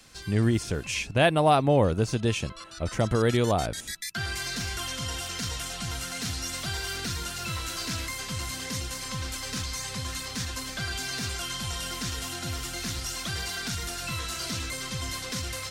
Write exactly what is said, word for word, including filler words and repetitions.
new research. That and a lot more this edition of Trumpet Radio Live.